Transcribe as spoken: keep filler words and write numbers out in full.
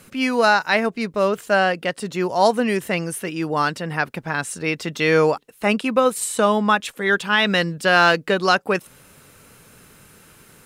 You, uh, I hope you both uh, get to do all the new things that you want and have capacity to do. Thank you both so much for your time, and uh, good luck with